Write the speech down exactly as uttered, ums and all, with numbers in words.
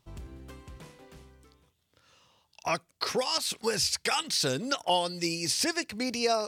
Across Wisconsin on the Civic Media